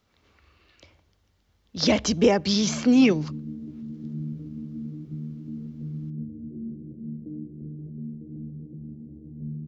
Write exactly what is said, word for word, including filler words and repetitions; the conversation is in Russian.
Я тебе объяснил.